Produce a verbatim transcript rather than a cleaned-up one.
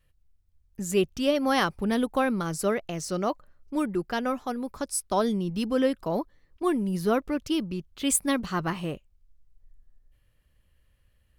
যেতিয়াই মই আপোনালোকৰ মাজৰ এজনক মোৰ দোকানৰ সন্মুখত ষ্টল নিদিবলৈ কওঁ মোৰ নিজৰ প্ৰতিয়েই বিতৃষ্ণাৰ ভাব আহে।